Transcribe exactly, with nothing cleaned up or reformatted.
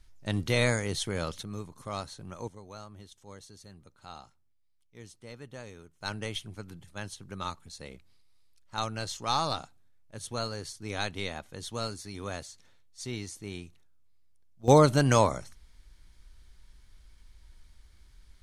and dare Israel to move across and overwhelm his forces in Bekaa. Here's David Daoud, Foundation for the Defense of Democracy, how Nasrallah, as well as the I D F, as well as the U S, sees the War of the North.